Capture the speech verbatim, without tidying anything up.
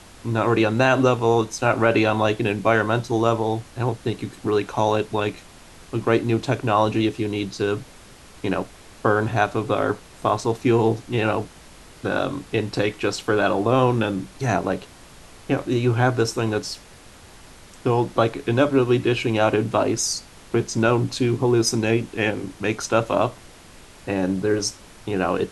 not ready on that level. It's not ready on like an environmental level. I don't think you could really call it like a great new technology if you need to, you know, burn half of our fossil fuel, you know, um, intake just for that alone. And yeah, like, you know, you have this thing that's still like inevitably dishing out advice. It's known to hallucinate and make stuff up, and there's, you know, it